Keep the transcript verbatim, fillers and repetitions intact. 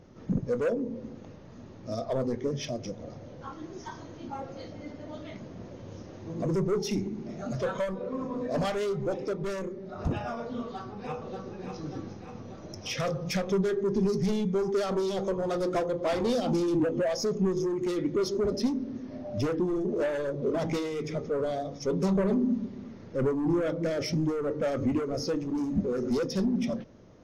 এবং আমাদেরকে সাহায্য করা। আমি তো বলছি এতক্ষণ আমার এই বক্তব্যের ছাত্রদের প্রতিনিধি বলতে আমি এখন ওনাদের কাউকে পাইনি। আমি ডক্টর আসিফ নজরুলকে রিকোয়েস্ট করেছি, যেহেতু ওনাকে ছাত্ররা শ্রদ্ধা করেন এবং উনিও একটা সুন্দর একটা ভিডিও মেসেজ উনি দিয়েছেন।